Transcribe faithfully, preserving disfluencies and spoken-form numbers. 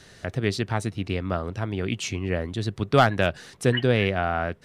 呃、特别是帕斯提联盟，他们有一群人就是不断的针对呃